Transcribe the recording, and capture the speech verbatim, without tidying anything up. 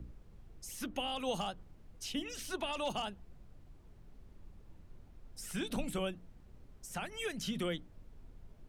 十八罗汉，秦十八罗汉，四通顺，三元齐对，